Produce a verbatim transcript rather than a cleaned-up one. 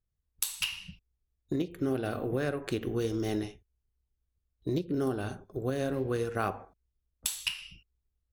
Nick Nola wero kit wer mene? Nick Nola wero wer rap.